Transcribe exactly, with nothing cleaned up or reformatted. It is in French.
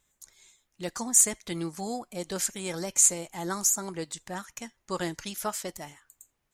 Le concept nouveau est d'offrir l'accès à l'ensemble du parc pour un prix forfaitaire.